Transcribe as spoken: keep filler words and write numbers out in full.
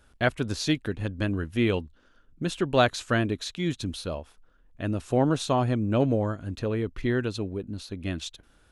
After the secret had been revealed, Mister Black's friend excused himself, and the former saw him no more until he appeared as a witness against him.